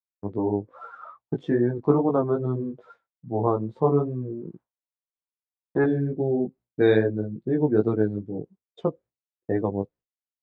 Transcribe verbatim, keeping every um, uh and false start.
저도 그치. 그러고 나면은 뭐 한 서른일곱 에는 일곱 여덟 에는 뭐 첫 애가 뭐